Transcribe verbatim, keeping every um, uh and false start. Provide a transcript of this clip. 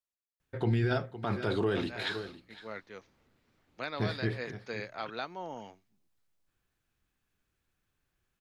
Comida Comida pantagruélica. pantagruélica. igual yo. Bueno, vale, este, hablamos